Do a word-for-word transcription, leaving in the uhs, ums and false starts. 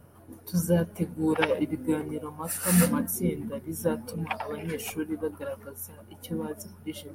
tuzategura ibiganiro mpaka mu matsinda bizatuma abanyeshuri bagaragaza icyo bazi kuri Jenoside